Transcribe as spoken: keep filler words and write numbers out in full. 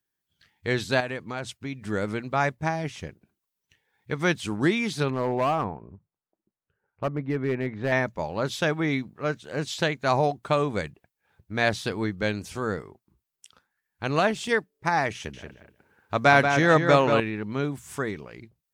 is that it must be driven by passion. If it's reason alone, let me give you an example. Let's say we, let's, let's take the whole COVID mess that we've been through. Unless you're passionate about, about your, your ability to move freely,